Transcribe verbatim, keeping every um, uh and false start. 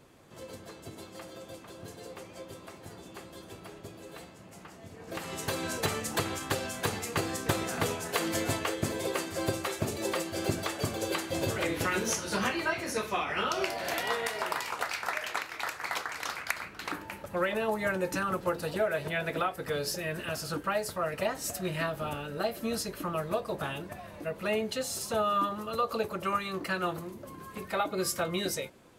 So how do you like it so far, huh? Well, right now we are in the town of Puerto Ayora here in the Galapagos, and as a surprise for our guests we have uh, live music from our local band. They're playing just um, a local Ecuadorian kind of Galapagos style music.